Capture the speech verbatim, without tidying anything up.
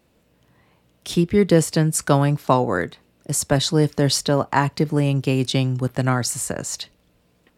Keep your distance going forward, especially if they're still actively engaging with the narcissist.